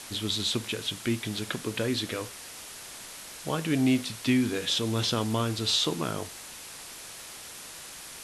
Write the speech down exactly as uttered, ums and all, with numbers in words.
This was the subject of Beacons a couple of days ago. Why do we need to do this unless our minds are somehow